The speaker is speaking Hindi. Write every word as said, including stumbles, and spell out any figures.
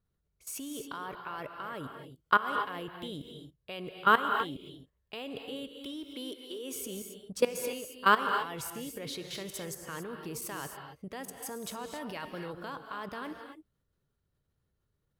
C R are I, I I T, N I T, N A T P A सी जैसे आई आर सी प्रशिक्षण संस्थानों के साथ दस समझौता ज्ञापनों का आदान